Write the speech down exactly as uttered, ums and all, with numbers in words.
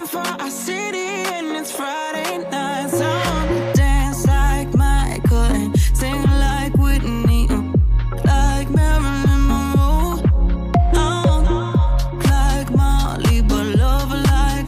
for our city and it's Friday nights. I wanna dance like Michael and sing like Whitney, like Marilyn Monroe. I want like Molly, but love like